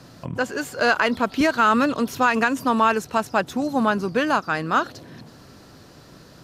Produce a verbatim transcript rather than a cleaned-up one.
Das ist äh, ein Papierrahmen und zwar ein ganz normales Passepartout, wo man so Bilder reinmacht.